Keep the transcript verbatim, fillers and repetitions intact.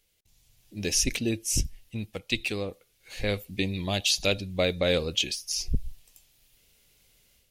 The cichlids in particular have been much studied by biologists.